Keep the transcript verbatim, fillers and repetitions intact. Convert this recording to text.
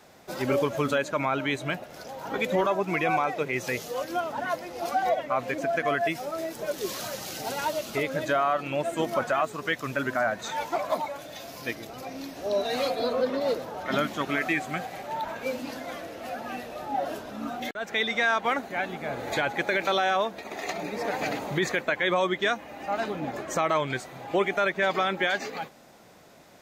ये बिल्कुल full size का माल भी इसमें, क्योंकि थोड़ा बहुत मीडियम माल तो है सही। आप देख सकते क्वालिटी। एक हजार नौ सौ पचास रुपये कुंटल बिका है आज। देखिए कलर चॉकलेटी इसमें। आज कहीं लिखा है अपन क्या लिखा है? आज कितना कट्टा लाया हो? बीस कट्टा। बीस कट्टा। कई भाव भी क्या? साढ़े उन्नीस। साढ़े उन्नीस। और कितना रखे हैं प्लान प्याज?